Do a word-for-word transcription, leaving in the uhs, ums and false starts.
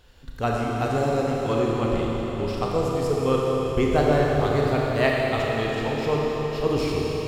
কাজী আজহার Ali college মাঠে ও সাতাশ December বেতাগায় Bagerhat এক আসনের সংসদ সদস্য